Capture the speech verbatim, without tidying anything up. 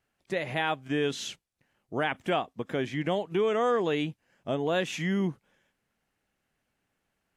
to have this wrapped up, because you don't do it early unless you